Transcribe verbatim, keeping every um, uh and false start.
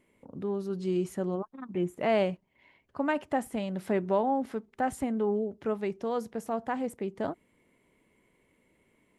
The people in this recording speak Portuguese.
do uso de celulares. É. Como é que tá sendo? Foi bom? Foi, tá sendo proveitoso? O pessoal tá respeitando?